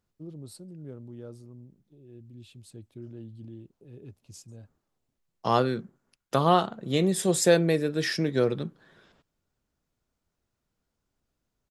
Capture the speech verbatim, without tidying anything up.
Katılır mısın bilmiyorum bu yazılım e, bilişim sektörüyle ilgili e, etkisine. Abi daha yeni sosyal medyada şunu gördüm.